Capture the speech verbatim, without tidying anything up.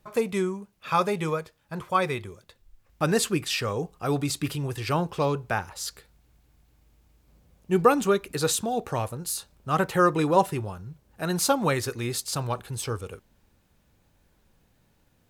what they do, how they do it, and why they do it. On this week's show, I will be speaking with Jean-Claude Basque. New Brunswick is a small province, not a terribly wealthy one, and in some ways at least somewhat conservative.